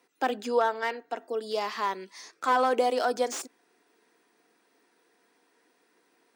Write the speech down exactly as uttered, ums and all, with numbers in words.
perjuangan perkuliahan. Kalau dari Ojan